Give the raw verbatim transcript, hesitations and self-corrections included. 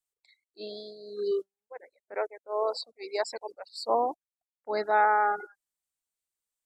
Y bueno, y espero que todo eso que hoy día se conversó pueda